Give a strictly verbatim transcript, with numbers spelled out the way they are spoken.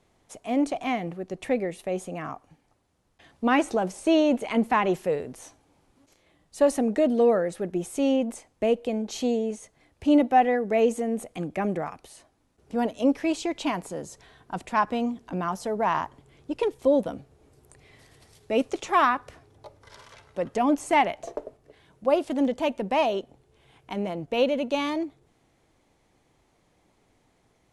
It's end to end with the triggers facing out. Mice love seeds and fatty foods. So some good lures would be seeds, bacon, cheese, peanut butter, raisins, and gumdrops. If you want to increase your chances of trapping a mouse or rat, you can fool them. Bait the trap, but don't set it. Wait for them to take the bait, and then bait it again,